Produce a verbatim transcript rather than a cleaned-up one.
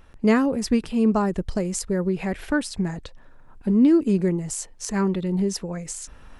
Now, as we came by the place where we had first met, a new eagerness sounded in his voice.